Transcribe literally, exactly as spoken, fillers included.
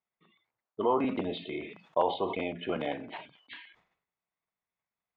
The Modi dynasty also came to an end.